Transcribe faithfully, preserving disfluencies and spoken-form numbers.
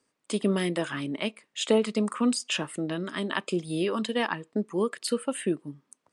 Die Gemeinde Rheineck stellte dem Kunstschaffenden ein Atelier unter der alten Burg zur Verfügung.